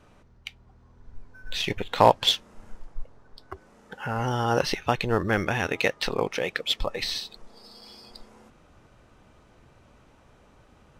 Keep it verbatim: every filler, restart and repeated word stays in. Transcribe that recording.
Stupid cops. Uh, let's see if I can remember how to get to Lord Jacob's place.